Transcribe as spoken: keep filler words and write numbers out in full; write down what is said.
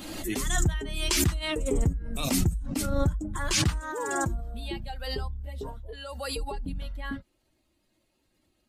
Me a girl with love pleasure. Love what you want, give me can.